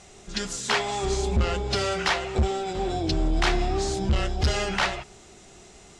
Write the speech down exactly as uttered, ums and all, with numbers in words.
Get so